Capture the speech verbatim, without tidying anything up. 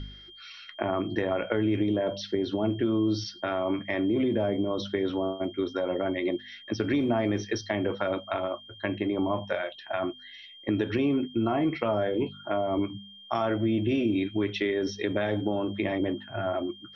Um, there are early relapse phase one, twos, um, and newly diagnosed phase one, twos that are running. And, and so DREAM nine is, is kind of a, a continuum of that. Um, in the DREAM nine trial, um, R V D, which is a backbone P I M I D um,